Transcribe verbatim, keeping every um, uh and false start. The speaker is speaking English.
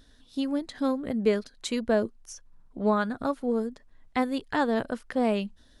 He went home and built two boats, one of wood and the other of clay.